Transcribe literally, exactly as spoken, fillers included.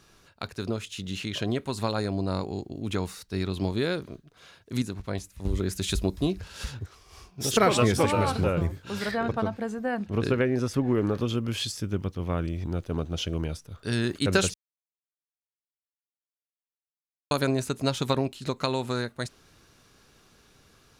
aktywności dzisiejsze nie pozwalają mu na u- udział w tej rozmowie. Widzę po państwu, że jesteście smutni. No strasznie szkoda, jesteśmy szkoda. smutni. Pozdrawiamy pana prezydenta. Wrocławianie zasługują na to, żeby wszyscy debatowali na temat naszego miasta. Yy, I też niestety nasze warunki lokalowe, jak państwo